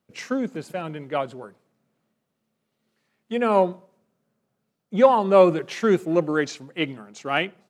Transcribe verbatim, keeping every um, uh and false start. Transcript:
Truth is found in God's Word. You know, you all know that truth liberates from ignorance, right?